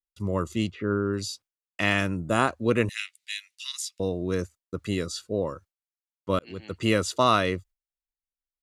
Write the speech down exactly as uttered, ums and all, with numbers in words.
more features, and that wouldn't have been possible with the P S four. But with the Mm-hmm. P S five,